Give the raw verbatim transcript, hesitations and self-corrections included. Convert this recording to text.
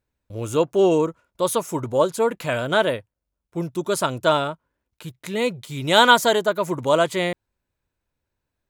म्हजो पोर तसो फुटबॉल चड खेळना रे, पूण तुका सांगतां, कितलें गिन्यान आसा रे ताका फुटबॉलाचें.